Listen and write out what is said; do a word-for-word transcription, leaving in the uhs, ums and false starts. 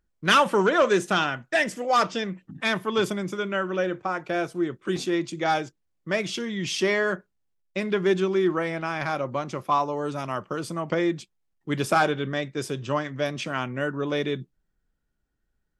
Now for real this time. Thanks for watching and for listening to the Nerd Related Podcast. We appreciate you guys. Make sure you share individually. Ray and I had a bunch of followers on our personal page. We decided to make this a joint venture on Nerd Related.